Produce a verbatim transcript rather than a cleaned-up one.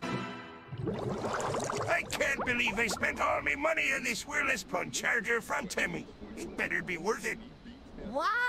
I can't believe I spent all my money on this wireless punch charger from Timmy. It better be worth it. Wow!